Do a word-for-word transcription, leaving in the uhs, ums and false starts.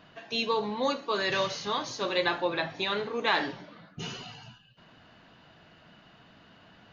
activo muy poderoso sobre la población rural.